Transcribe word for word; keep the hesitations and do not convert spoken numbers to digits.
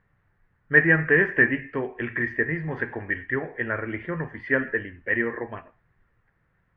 Mediante este edicto el cristianismo se convirtió en la religión oficial del Imperio romano.